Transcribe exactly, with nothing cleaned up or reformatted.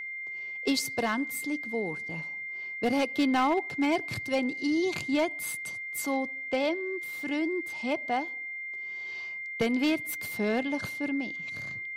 ist es brenzlig geworden. Wer hat genau gemerkt, wenn ich jetzt zu dem Freund habe, dann wird es gefährlich für mich.